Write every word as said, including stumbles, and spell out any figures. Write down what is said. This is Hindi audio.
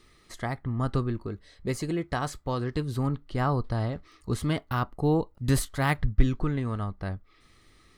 डिस्ट्रैक्ट मत हो बिल्कुल। बेसिकली टास्क पॉजिटिव जोन क्या होता है, उसमें आपको डिस्ट्रैक्ट बिल्कुल नहीं होना होता है।